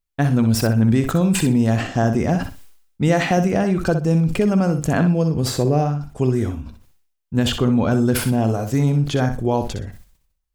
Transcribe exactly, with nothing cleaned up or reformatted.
أهلا وسهلا بكم في مياه هادئة. مياه هادئة يقدم كلمة التأمل والصلاة كل يوم. نشكر مؤلفنا العظيم جاك والتر.